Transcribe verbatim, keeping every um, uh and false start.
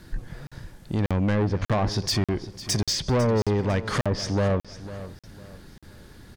you know, marries a prostitute to display like Christ's love.